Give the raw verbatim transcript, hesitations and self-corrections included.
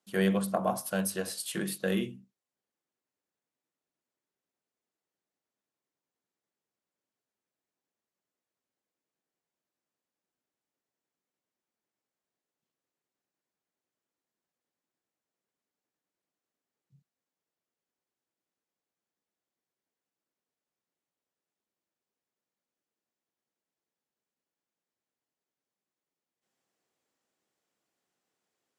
que eu ia gostar bastante. Você já assistiu esse daí?